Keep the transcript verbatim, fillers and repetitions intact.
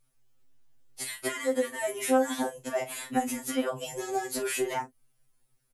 对对对对，你说的很对，曼城最有名的呢就是两。